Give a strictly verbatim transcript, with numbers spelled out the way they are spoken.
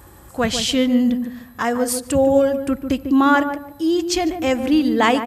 questioned. I was told to tick mark each and every like